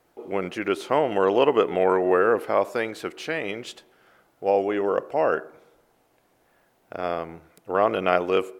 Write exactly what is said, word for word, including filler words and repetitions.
when Judith's home, we're a little bit more aware of how things have changed while we were apart. Um, Rhonda and I live